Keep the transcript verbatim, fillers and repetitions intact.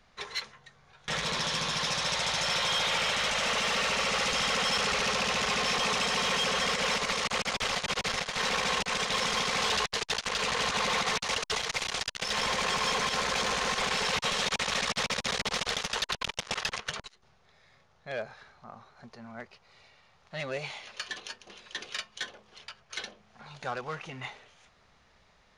Yeah, well, that didn't work. Anyway, got it working.